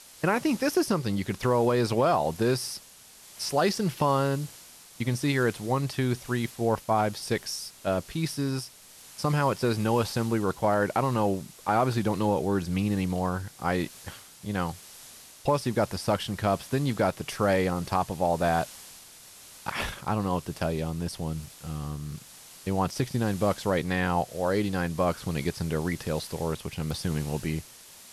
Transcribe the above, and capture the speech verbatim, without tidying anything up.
And I think this is something you could throw away as well. This Slice and Fun, you can see here it's one, two, three, four, five, six uh, pieces. Somehow it says no assembly required. I don't know. I obviously don't know what words mean anymore. I, you know, plus you've got the suction cups. Then you've got the tray on top of all that. I don't know what to tell you on this one. Um, they want sixty-nine bucks right now or eighty-nine bucks when it gets into retail stores, which I'm assuming will be